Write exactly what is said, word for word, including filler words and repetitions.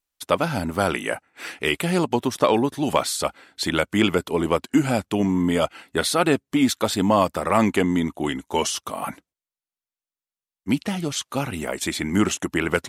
Sitä vähän väliä, eikä helpotusta ollut luvassa, sillä pilvet olivat yhä tummia ja sade piiskasi maata rankemmin kuin koskaan. Mitä jos karjaisisin myrskypilvet